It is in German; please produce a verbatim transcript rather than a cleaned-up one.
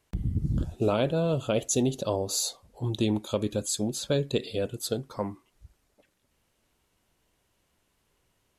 Leider reicht sie nicht aus, um dem Gravitationsfeld der Erde zu entkommen.